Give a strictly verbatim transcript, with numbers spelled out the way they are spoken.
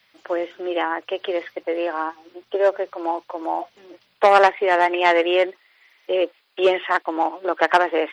Pues mira, ¿qué quieres que te diga? Creo que como como toda la ciudadanía de bien eh, piensa como lo que acabas de